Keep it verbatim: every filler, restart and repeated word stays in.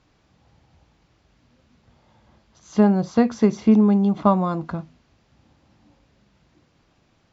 сцена секса из фильма нимфоманка